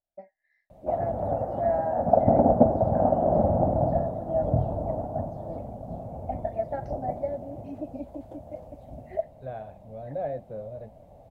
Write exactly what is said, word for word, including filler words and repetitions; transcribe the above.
biar nanti bisa sharing kalau punya punya tempat sendiri. Eh ternyata aku nggak jadi. Lah gimana itu?